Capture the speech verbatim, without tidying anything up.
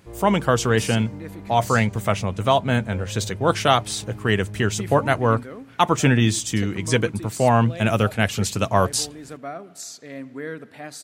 from incarceration, offering professional development and artistic workshops, a creative peer support network, opportunities to exhibit and perform, and other connections to the arts.